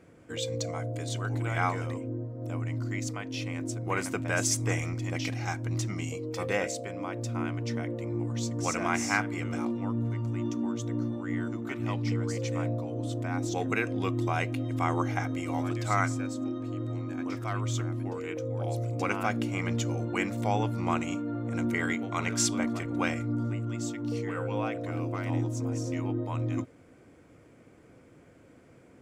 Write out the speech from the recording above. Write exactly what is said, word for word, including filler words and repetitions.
into my physical reality that would increase my chance of what is the best thing that could happen to me today? Spend my time attracting more success. What am I happy about? More quickly towards the career who could help me reach my goals faster. What would it look like if I were happy all the time? What if I were supported? What if I came into a windfall of money in a very unexpected way? Completely secure. Where will I go with all of my new abundance?